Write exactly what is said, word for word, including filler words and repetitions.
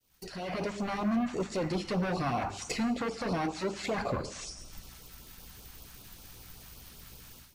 Träger des Namens ist der Dichter Horaz, Quintus Horatius Flaccus.